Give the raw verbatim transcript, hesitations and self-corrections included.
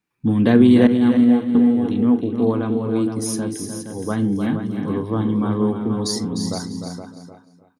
Mu ndabirira ya muntu olina okukoola mu wiiki ssatu oba nnya oluvannyuma lw'okumusimba.